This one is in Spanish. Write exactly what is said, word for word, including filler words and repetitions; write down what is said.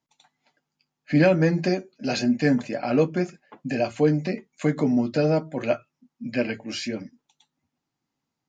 Finalmente, la sentencia a López de la Fuente fue conmutada por la de reclusión.